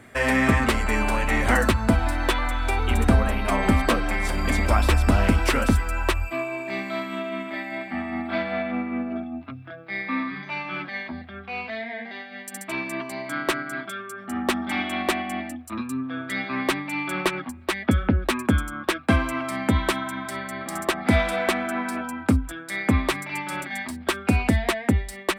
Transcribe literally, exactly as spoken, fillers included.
And even when it hurt, even though it ain't always buttons, it's a process, man, trust it.